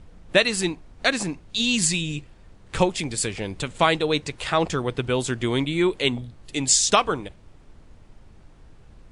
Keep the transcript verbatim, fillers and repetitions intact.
That isn't that is an easy coaching decision to find a way to counter what the Bills are doing to you and in stubbornness.